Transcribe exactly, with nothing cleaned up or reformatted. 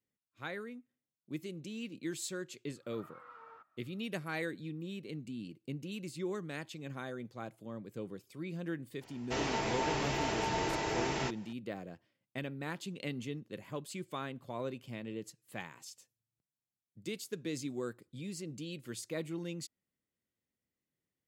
Hiring? With Indeed, your search is over. If you need to hire, you need Indeed. Indeed is your matching and hiring platform with over three hundred fifty million global monthly visitors according to Indeed data, and a matching engine that helps you find quality candidates fast. Ditch the busy work. Use Indeed for scheduling,